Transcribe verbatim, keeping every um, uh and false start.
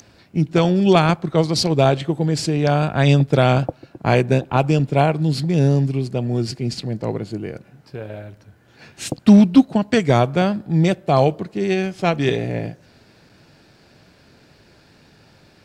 Então, lá, por causa da saudade, que eu comecei a, a entrar, a adentrar nos meandros da música instrumental brasileira. Certo. Tudo com a pegada metal, porque, sabe, é...